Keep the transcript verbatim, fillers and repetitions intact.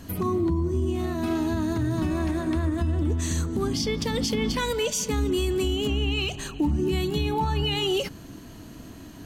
风无恙。我时常时常地想念你，我愿意我愿意